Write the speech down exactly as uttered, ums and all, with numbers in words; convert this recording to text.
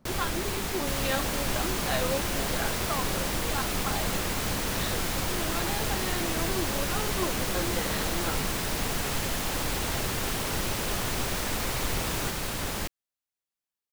ทั้งที่คุณเนี่ยคุณตั้งใจว่าคุณอยากสอบแล้วคุณอยากไปคุณก็ได้คะแนนนี้คุณก็ต้องถูกคะแนนอะ